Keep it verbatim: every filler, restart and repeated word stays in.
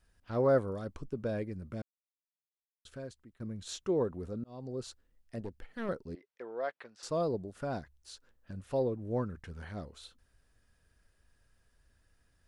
However, I put the bag in the back. It was fast becoming stored with anomalous and apparently irreconcilable facts, and followed Warner to the house.